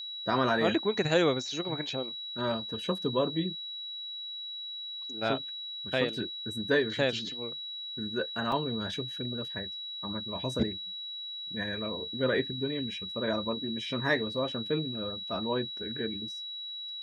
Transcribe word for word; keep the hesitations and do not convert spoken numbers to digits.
اتعمل هقول عليها. لك وين كانت حلوه بس جوكر ما كانش حلو. اه طب شفت باربي؟ لا. شفت؟ ما تخيل. شفت ازاي؟ ما تخيل شفتش؟ تشوفه. ازاي انا عمري ما هشوف الفيلم ده في حياتي عامة لو حصل ايه. يعني لو جرى ايه في الدنيا مش هتفرج على باربي، مش عشان حاجة بس هو عشان فيلم آه، بتاع الوايت جيرلز.